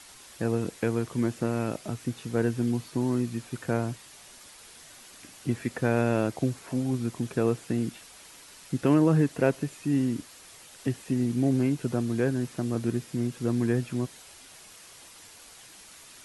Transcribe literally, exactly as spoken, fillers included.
Ela, ela começa a, a sentir várias emoções e ficar, e ficar confusa com o que ela sente. Então ela retrata esse, esse momento da mulher, né, esse amadurecimento da mulher de uma